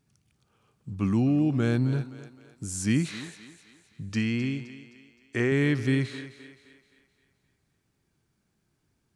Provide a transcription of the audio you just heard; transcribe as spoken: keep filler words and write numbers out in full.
Blumen sich, die ewig